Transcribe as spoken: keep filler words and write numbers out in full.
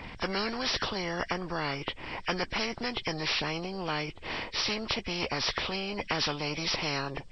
The moon was clear and bright, and the pavement in the shining light seemed to be as clean as a lady's hand.